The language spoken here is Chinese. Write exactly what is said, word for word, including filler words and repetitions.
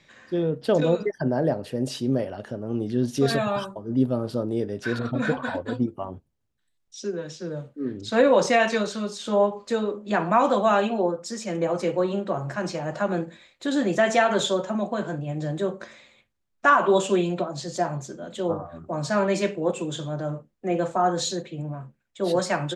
就这种东西就很难两全其美了，可能你就是接受它对啊，好的地方的时候，你也得接受它不好的地方。是的，是的，嗯，所以我现在就是说，就养猫的话，因为我之前了解过英短，看起来它们就是你在家的时候，它们会很粘人，就大多数英短是这样子的，就啊，网上那些博主什么的那个发的视频嘛，就我想。